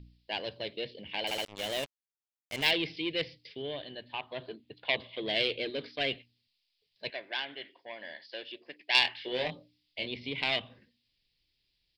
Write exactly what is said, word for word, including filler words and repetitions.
that look like this and highlight yellow. And now you see this tool in the top left, it's called fillet. It looks like like a rounded corner. So if you click that tool and you see how